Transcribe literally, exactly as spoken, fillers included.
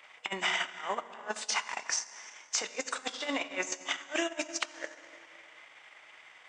and how of tags. Today's question is, how do I start?